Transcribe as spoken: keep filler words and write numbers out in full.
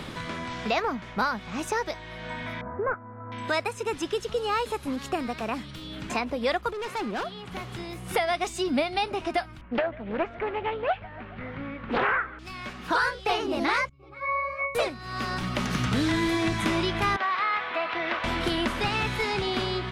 でももう大丈夫。ま、私が直々に挨拶に来たんだからちゃんと喜びなさいよ。騒がしい面々だけどどうかよろしくお願いね。本編で待ってます。